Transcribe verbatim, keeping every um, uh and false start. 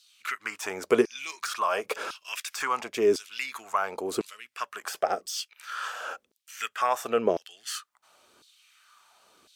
secret meetings, but it looks like after two hundred years of legal wrangles and very public spats, the Parthenon marbles